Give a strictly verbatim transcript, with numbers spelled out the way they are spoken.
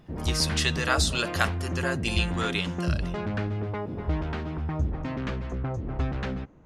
Gli succederà sulla cattedra di lingue orientali.